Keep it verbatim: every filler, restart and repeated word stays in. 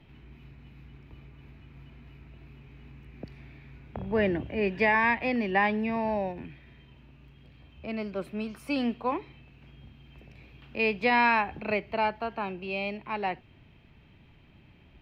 Bueno, eh, ya en el año, en el dos mil cinco, ella retrata también a la